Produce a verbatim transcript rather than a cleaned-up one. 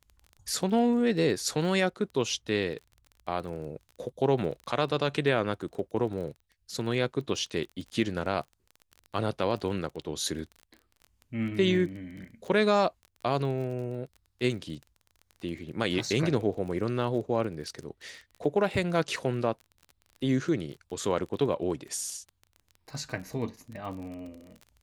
その上で、その役として、あの、心も、体だけではなく心も、その役として生きるなら、あなたはどんなことをするっていう、これが、あのー、演技っていうふうに、まあ演技の方法もいろんな方法あるんですけど、ここら辺が基本だっていうふうに教わることが多いです。確かにそうですね。あのー、